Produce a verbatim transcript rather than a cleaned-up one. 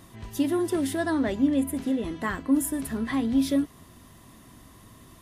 其中就说到了，因为自己脸大，公司曾派医生